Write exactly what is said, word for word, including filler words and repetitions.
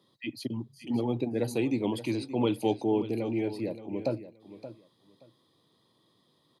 Sí, sí, sí me hago entender hasta ahí, digamos que ese es como el foco de la universidad como tal.